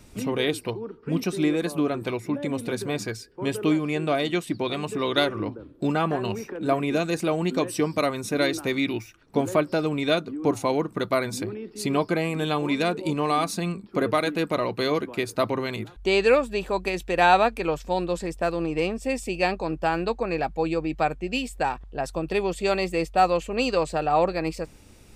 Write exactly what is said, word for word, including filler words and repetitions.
sobre esto. Muchos líderes durante los últimos tres meses. Me estoy uniendo a ellos y podemos lograrlo. Unámonos. La unidad es la única opción para vencer a este virus. Con falta de unidad, por favor, prepárense. Si no creen en la unidad y no la hacen, prepárate para lo peor que está por venir. Tedros dijo que esperaba que los fondos estadounidenses sigan contando con el apoyo bipartidista. Las contribuciones de Estados Unidos a la organización